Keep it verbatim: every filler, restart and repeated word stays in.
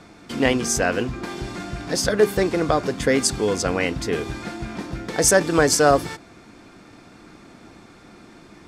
ninety-seven, I started thinking about the trade schools I went to. I said to myself,